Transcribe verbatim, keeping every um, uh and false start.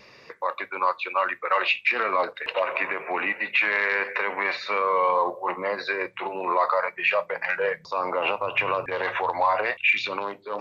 Partidul Național Liberal și celelalte partide politice trebuie să urmeze drumul la care deja P N L s-a angajat, acela de reformare, și să nu uităm